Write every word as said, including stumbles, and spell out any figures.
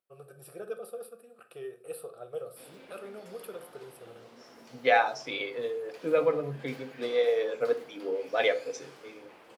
No, no te- ni siquiera te pasó eso a ti, porque eso, al menos, sí arruinó mucho la experiencia para mí. Ya, sí, eh, estoy de acuerdo con que el gameplay es repetitivo varias veces. eh,